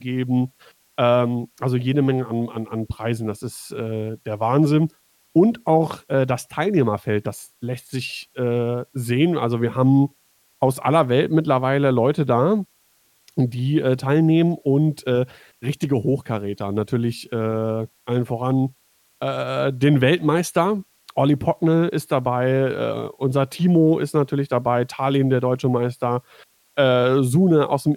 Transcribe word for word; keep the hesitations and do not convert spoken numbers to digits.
geben. Ähm, also jede Menge an, an, an Preisen. Das ist äh, der Wahnsinn. Und auch äh, das Teilnehmerfeld, das lässt sich äh, sehen. Also wir haben aus aller Welt mittlerweile Leute da, die äh, teilnehmen und äh, richtige Hochkaräter. Natürlich äh, allen voran äh, den Weltmeister. Olli Pocknell ist dabei, äh, unser Timo ist natürlich dabei, Tallinn, der deutsche Meister, äh, Sune aus dem